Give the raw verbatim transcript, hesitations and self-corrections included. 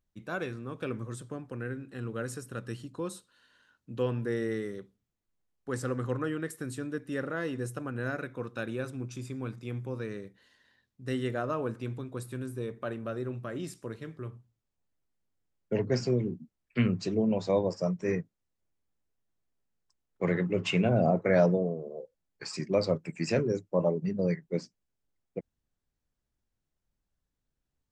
militares, ¿no? Que a lo mejor se puedan poner en, en lugares estratégicos donde pues a lo mejor no hay una extensión de tierra y de esta manera recortarías muchísimo el tiempo de, de llegada o el tiempo en cuestiones de para invadir un país, por ejemplo. Creo que esto mm, sí lo han usado bastante. Por ejemplo, China ha creado pues, islas artificiales para lo mismo de que pues